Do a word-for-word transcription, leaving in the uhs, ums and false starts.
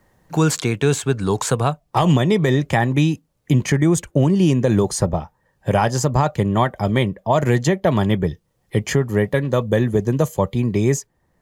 Equal status with Lok Sabha? A money bill can be introduced only in the Lok Sabha. Rajya Sabha cannot amend or reject a money bill. It should return the bill within the fourteen days